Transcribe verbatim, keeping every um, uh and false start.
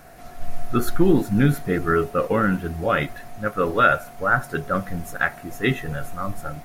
The school's newspaper, the "Orange and White", nevertheless blasted Duncan's accusation as nonsense.